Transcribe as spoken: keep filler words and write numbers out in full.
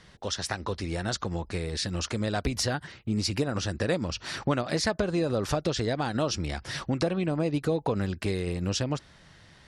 cosas tan cotidianas como que se nos queme la pizza y ni siquiera nos enteremos. Bueno, esa pérdida de olfato se llama anosmia, un término médico con el que nos hemos